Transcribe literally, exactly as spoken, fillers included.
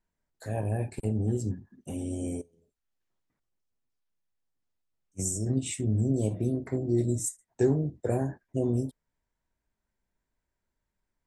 Caraca, é mesmo. É, Exame Chunin é bem quando eles estão pra realmente.